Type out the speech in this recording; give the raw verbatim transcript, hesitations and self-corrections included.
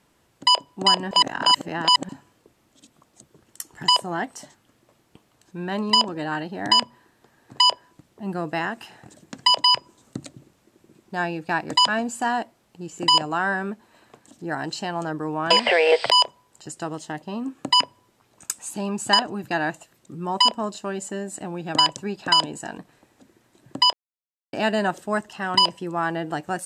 one half, yeah. Press select, menu, we'll get out of here and go back. Now you've got your time set, you see the alarm, you're on channel number one, just double checking. Same set, we've got our th multiple choices and we have our three counties in. Add in a fourth county if you wanted, like let's